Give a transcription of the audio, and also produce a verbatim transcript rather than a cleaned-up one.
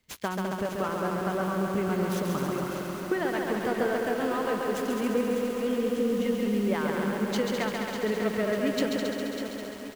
Stanno per qua, parlavamo prima nel sommario. Quella raccontata da Terranova in questo libro è un giro di miliardi, ricerca delle proprie radici